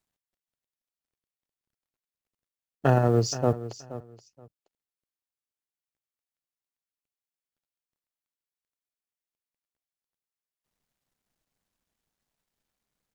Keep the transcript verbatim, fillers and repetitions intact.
آه بالظبط.